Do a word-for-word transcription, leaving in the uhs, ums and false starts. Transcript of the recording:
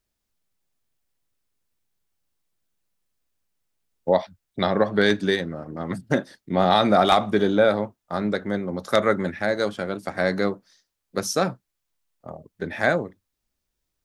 واحد، احنا هنروح بعيد ليه؟ ما ما ما, ما عند على عبد لله اهو، عندك منه متخرج من حاجة وشغال في حاجة و... بس سهل. آه، بنحاول.